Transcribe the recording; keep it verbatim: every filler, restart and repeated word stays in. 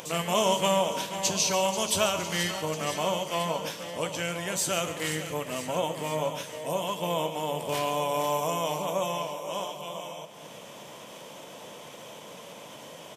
کنم آقا چشامو تر میکنم آقا با گریه سر میکنم آقا آقا آقا